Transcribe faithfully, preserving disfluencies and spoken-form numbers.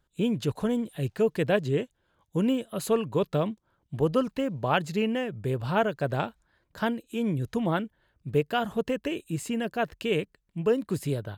ᱤᱧ ᱡᱚᱠᱷᱚᱱᱤᱧ ᱟᱹᱭᱠᱟᱹᱣ ᱠᱮᱫᱟ ᱡᱮ ᱩᱱᱤ ᱟᱥᱚᱞ ᱜᱚᱛᱚᱢ ᱵᱚᱫᱚᱞᱛᱮ ᱵᱟᱨᱡᱽ ᱨᱤᱱᱮ ᱵᱮᱣᱦᱟᱨ ᱟᱠᱟᱫᱟ ᱠᱷᱟᱱ ᱤᱧ ᱧᱩᱛᱩᱢᱟᱱ ᱵᱮᱠᱟᱨ ᱦᱚᱛᱮᱛᱮ ᱤᱥᱤᱱ ᱟᱠᱟᱫ ᱠᱮᱠ ᱵᱟᱹᱧ ᱠᱩᱥᱤᱭᱟᱫᱟ ᱾